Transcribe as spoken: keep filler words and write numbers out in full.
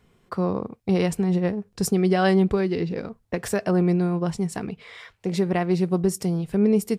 ako je jasné, že to s nimi ďalej nepôjde, že jo, tak sa eliminujú vlastne sami. Takže vraví, že vôbec to nie je feministické,